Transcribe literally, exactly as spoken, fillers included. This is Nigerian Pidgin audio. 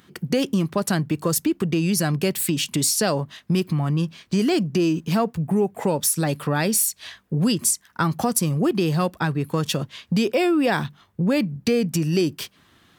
dey important because people dey use am get fish to sell, make money. The lake dey help grow crops like rice, wheat, and cotton wey dey help agriculture. The area wey dey the lake